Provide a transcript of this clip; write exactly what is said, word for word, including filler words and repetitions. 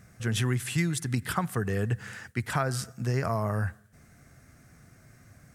She refused to be comforted because they are